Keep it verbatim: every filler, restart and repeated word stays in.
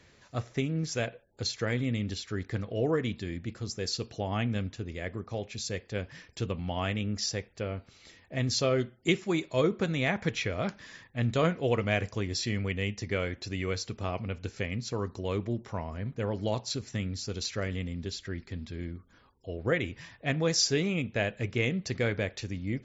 are things that Australian industry can already do because they're supplying them to the agriculture sector, to the mining sector. And so if we open the aperture and don't automatically assume we need to go to the U S Department of Defense or a global prime, there are lots of things that Australian industry can do already. And we're seeing that, again, to go back to the